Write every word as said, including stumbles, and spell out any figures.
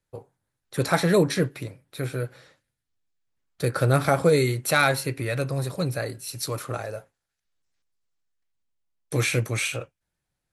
就它是肉制品，就是对，可能还会加一些别的东西混在一起做出来的。不是不是，